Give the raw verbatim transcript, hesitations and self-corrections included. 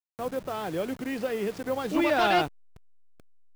O detalhe, olha o Cris aí, recebeu mais uma caneta.